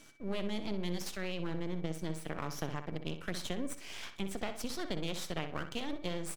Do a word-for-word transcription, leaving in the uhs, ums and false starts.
women in ministry, women in business that are also happen to be Christians. And so that's usually the niche that I work in, is